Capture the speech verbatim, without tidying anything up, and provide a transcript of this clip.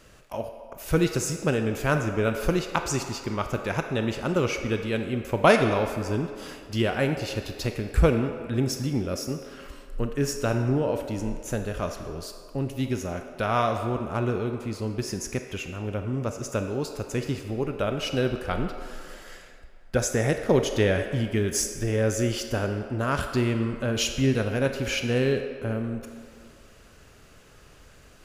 auch völlig, das sieht man in den Fernsehbildern, völlig absichtlich gemacht hat. Der hat nämlich andere Spieler, die an ihm vorbeigelaufen sind, die er eigentlich hätte tackeln können, links liegen lassen und ist dann nur auf diesen Zendejas los. Und wie gesagt, da wurden alle irgendwie so ein bisschen skeptisch und haben gedacht, hm, was ist da los? Tatsächlich wurde dann schnell bekannt, dass der Headcoach der Eagles, der sich dann nach dem äh, Spiel dann relativ schnell ähm,